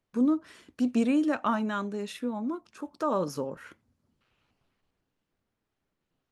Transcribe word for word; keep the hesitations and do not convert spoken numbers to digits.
Bunu bir biriyle aynı anda yaşıyor olmak çok daha zor.